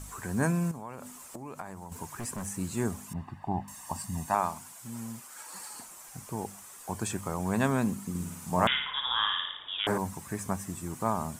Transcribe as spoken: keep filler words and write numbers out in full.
부르는 All, All I Want for Christmas is You 듣고 왔습니다. 음, 또 어떠실까요? 왜냐면 이 뭐라 All I Want for Christmas is You가